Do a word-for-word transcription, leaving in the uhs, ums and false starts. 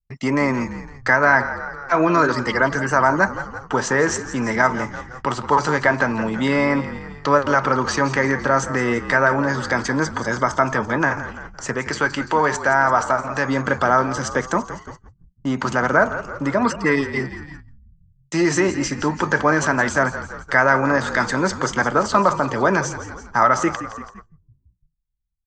tienen cada, cada uno de los integrantes de esa banda, pues es innegable. Por supuesto que cantan muy bien, toda la producción que hay detrás de cada una de sus canciones, pues es bastante buena. Se ve que su equipo está bastante bien preparado en ese aspecto. Y pues la verdad, digamos que sí, sí, y si tú te pones a analizar cada una de sus canciones, pues la verdad son bastante buenas. Ahora sí,